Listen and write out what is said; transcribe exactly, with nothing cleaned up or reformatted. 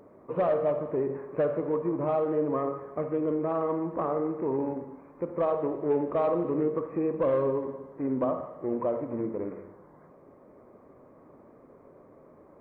सासुते सहस्रकोटि उदाहरणेन अश्वगंधां पान्तु तत्रादो ओंकार ध्वनि प्रक्षेप। तीन बार ओंकार की ध्वनि करेंगे।